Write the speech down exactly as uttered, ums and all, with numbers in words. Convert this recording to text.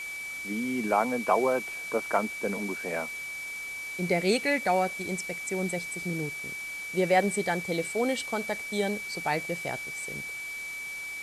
Wie lange dauert das Ganze denn ungefähr? In der Regel dauert die Inspektion sechzig Minuten. Wir werden Sie dann telefonisch kontaktieren, sobald wir fertig sind.